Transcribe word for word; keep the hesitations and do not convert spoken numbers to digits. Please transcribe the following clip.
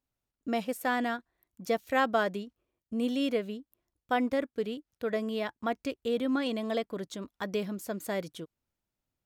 മെഹ്സാന, ജഫ്രാബാദി, നിലി രവി, പണ്ഢർപുരി തുടങ്ങിയ മറ്റ് എരുമ ഇനങ്ങളെക്കുറിച്ചും അദ്ദേഹം സംസാരിച്ചു.